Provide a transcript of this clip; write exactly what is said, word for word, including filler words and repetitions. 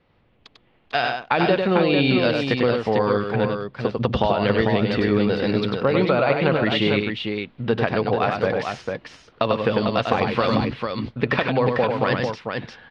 Uh, I'm definitely a stickler for kind of, kind of the plot and everything too, and the, and the script writing, but I can appreciate the technical aspects of a film aside from the kind of more forefront.